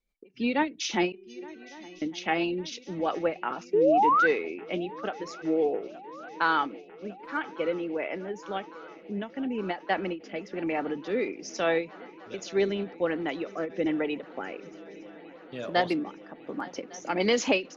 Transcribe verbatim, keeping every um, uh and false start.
If you don't change, you don't change and change what we're asking you to do, and you put up this wall, um, we can't get anywhere. And there's like not going to be that many takes we're going to be able to do. So it's really important that you're open and ready to play. Yeah, so that'd awesome. be my couple of my tips. I mean, there's heaps.